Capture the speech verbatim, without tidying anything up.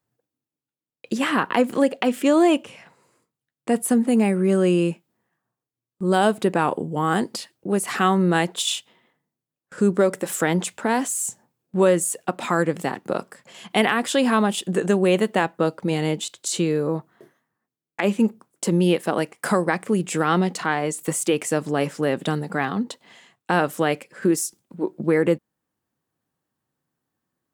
yeah, I've like, I feel like that's something I really loved about Want, was how much Who Broke the French Press was a part of that book. And actually how much the, the way that that book managed to, I think to me, it felt like correctly dramatize the stakes of life lived on the ground, of like, who's, where did